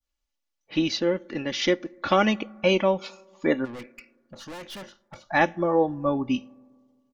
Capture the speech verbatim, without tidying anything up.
He served in the ship König Adolf Friedrich, the flagship of Admiral Modee.